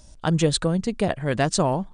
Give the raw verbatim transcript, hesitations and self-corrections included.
I'm just going to get her, that's all.